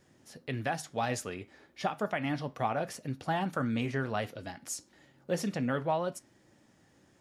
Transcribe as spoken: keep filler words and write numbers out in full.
Invest wisely, shop for financial products, and plan for major life events. Listen to NerdWallet's